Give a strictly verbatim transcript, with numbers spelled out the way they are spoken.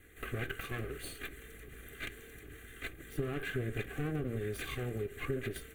correct colors. So actually, the problem is how we print this